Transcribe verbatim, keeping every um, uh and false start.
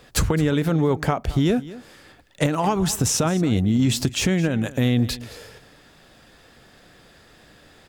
twenty eleven World Cup here, and I was the same, Ian. You used to tune in and